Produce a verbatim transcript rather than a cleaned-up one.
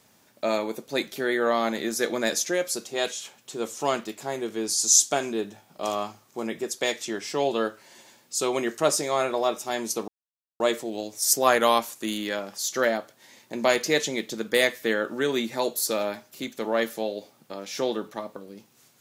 uh, with the plate carrier on is that when that strap's attached to the front, it kind of is suspended uh, when it gets back to your shoulder. So when you're pressing on it, a lot of times the rifle will slide off the uh, strap. And by attaching it to the back there, it really helps uh, keep the rifle uh, shouldered properly.